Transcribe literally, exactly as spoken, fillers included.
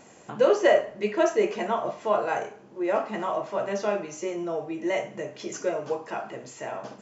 those that because they cannot afford like we all cannot afford that's why we say no we let the kids go and work out themselves